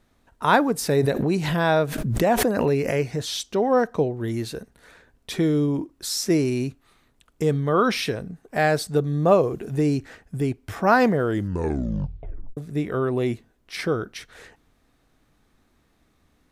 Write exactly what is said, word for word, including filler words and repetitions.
I would say that we have definitely a historical reason to see immersion as the mode, the, the primary mode of the early church.